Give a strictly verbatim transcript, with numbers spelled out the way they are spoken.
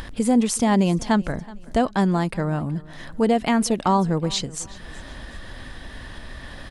His understanding and temper, though unlike her own, would have answered all her wishes.